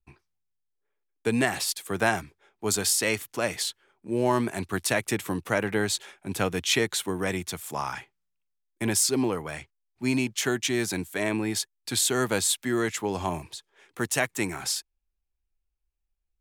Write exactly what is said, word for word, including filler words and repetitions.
The nest, for them, was a safe place, warm and protected from predators until the chicks were ready to fly. In a similar way, we need churches and families to serve as spiritual homes, protecting us